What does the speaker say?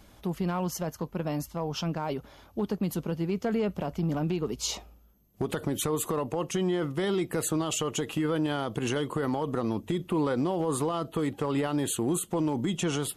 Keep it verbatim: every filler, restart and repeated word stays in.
u finalu svetskog prvenstva u Šangaju. Utakmicu protiv Italije prati Milan Bigović. Utakmica uskoro počinje, velika su naša očekivanja, priželjkujemo odbranu titule, novo zlato, Italijani su u usponu, biće žestoko.